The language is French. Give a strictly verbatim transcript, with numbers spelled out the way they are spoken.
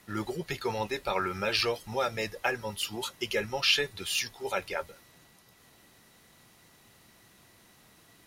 Le groupe est commandé par le major Mohammed Al-Mansour, également chef de Suqour al-Ghab.